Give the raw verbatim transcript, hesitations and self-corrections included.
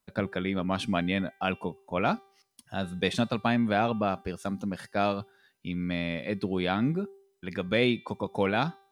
כלכלי ממש מעניין על קוקה קולה. אז בשנת אלפיים וארבע פרסמת מחקר עם אדרו יאנג לגבי קוקה קולה,